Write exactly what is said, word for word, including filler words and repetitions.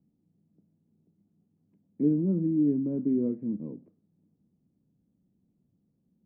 In another year maybe I can help.